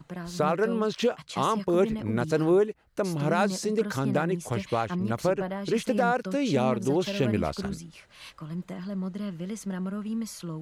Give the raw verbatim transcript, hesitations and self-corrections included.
سالرن منٛز چھِ عام پٲٹھۍ نژن وٲلۍ تہٕ مہراز سٕنٛدِ خاندانٕکۍ خۄش باش نفر، رشتہٕ دار تہٕ یار دوس شٲمِل آسان۔